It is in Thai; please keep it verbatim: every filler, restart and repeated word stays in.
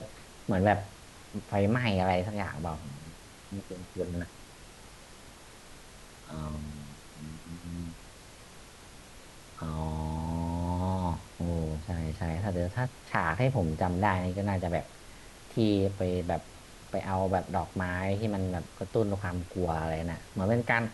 เหมือนแบบไฟไหม้อะไรสักอย่างเปล่าไม่เป็นคนนะอ๋ออ๋อโอ้ใช่ใช่ถ้าเดี๋ยวถ้าฉากให้ผมจำได้นี่ก็น่าจะแบบที่ไปแบบไปเอาแบบดอกไม้ที่มันแบบกระตุ้นความกลัวอะไรน่ะเหมือนเป็นการ